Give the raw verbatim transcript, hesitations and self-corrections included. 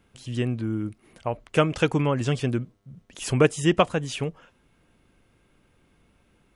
qui viennent de... Alors, quand même très commun, les gens qui viennent de... qui sont baptisés par tradition.